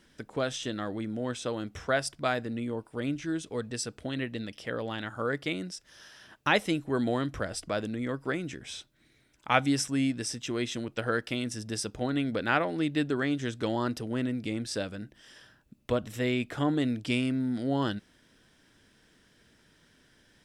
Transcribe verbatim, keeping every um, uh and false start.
The question, are we more so impressed by the New York Rangers or disappointed in the Carolina Hurricanes? I think we're more impressed by the New York Rangers. Obviously, the situation with the Hurricanes is disappointing, but not only did the Rangers go on to win in Game seven, but they come in Game one